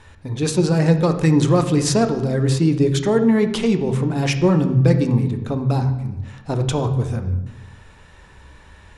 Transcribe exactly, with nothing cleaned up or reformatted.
And just as I had got things roughly settled, I received the extraordinary cable from Ashburnham begging me to come back and have a talk with him.